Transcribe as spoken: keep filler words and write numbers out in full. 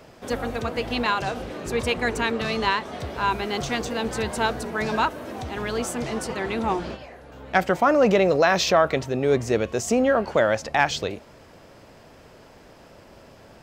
Different than what they came out of, so we take our time doing that um, and then transfer them to a tub to bring them up and release them into their new home. After finally getting the last shark into the new exhibit, the senior aquarist, Ashley,